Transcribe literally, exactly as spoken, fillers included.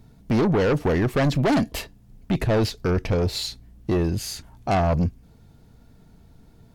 be aware of where your friends went, because Ertos is um,